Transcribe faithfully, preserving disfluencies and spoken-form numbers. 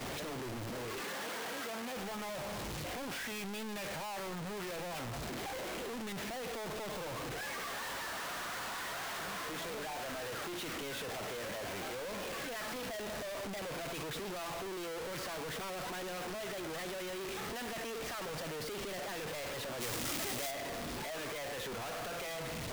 Aivan neuvano pussiin minne Haarun hurja vaan. Min fejtól potrok. Viszontlátod, kicsit később, ha kérdezik, jó? Szépen a Demokratikus Liga Unió országos választmányának Vajdaigú hegyaljai nemzeti számolszedő székének elnök helyettese vagyok. De elnök helyettes úr, hagytak-e